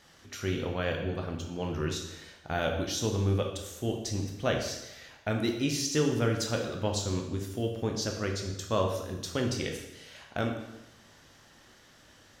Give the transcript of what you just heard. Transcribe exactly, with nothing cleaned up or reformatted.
victory away at Wolverhampton Wanderers, uh, which saw them move up to fourteenth place. Um, it is still very tight at the bottom, with four points separating twelfth and twentieth. Um,